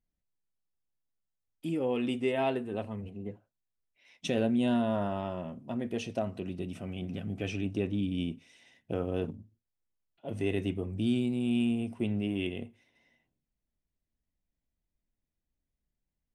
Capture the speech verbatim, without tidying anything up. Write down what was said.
Io ho l'ideale della famiglia. Cioè, la mia... a me piace tanto l'idea di famiglia, mi piace l'idea di eh, avere dei bambini, quindi